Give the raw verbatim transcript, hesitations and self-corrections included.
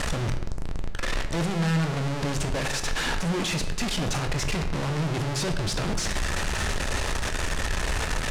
Um, every man and woman does the best of which his particular type is capable under a given circumstance.